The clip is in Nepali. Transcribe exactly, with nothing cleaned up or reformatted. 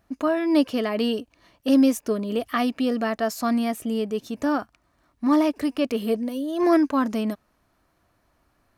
पढ्ने खेलाडी एमएस धोनीले आइपिएलबाट सन्यास लिएदेखि त मलाई क्रिकेट हेर्नै मन पर्दैन।